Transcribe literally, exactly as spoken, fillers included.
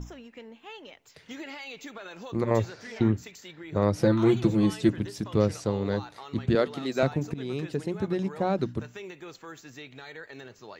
Nossa, nossa, é muito ruim esse tipo de situação, né? E pior que lidar com o cliente é sempre delicado. Por...